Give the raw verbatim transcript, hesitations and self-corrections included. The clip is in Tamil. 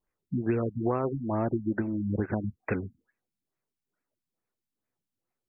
இது அதுவாக மாறிவிடும் மறுகணத்தில்.